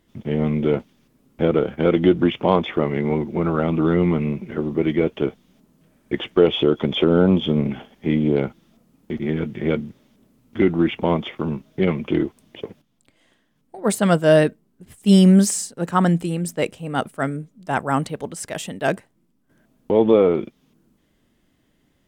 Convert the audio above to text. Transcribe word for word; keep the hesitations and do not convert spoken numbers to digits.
and uh, had a had a good response from him. We went around the room, and everybody got to express their concerns, and he uh, he had he had good response from him too. So, what were some of the themes, the common themes that came up from that roundtable discussion, Doug? Well, the